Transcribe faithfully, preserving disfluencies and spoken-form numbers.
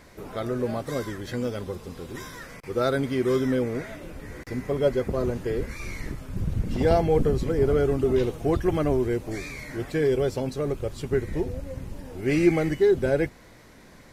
కళ్ళల్లో మాత్రం అది విషంగా కనబడుతుంటుంది. ఉదాహరణకి ఈరోజు మేము సింపుల్గా చెప్పాలంటే కియా మోటార్స్లో ఇరవై రెండు వేల కోట్లు మనం రేపు వచ్చే ఇరవై సంవత్సరాలు ఖర్చు పెడుతూ వెయ్యి మందికి డైరెక్ట్